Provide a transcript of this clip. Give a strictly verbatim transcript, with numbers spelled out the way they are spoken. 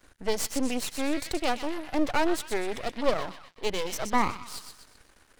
This can be screwed together and unscrewed at will. It is a box.